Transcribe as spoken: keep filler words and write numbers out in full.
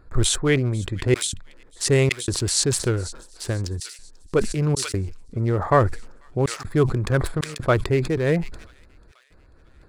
persuading me to take it, saying that it's a sister sends it. But inwardly, in your heart, won't you feel contempt for me if I take it, eh?